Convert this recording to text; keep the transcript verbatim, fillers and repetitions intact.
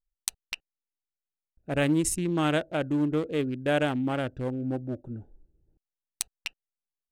Ranyisi mar adundo e wi daram maratong' mobukno.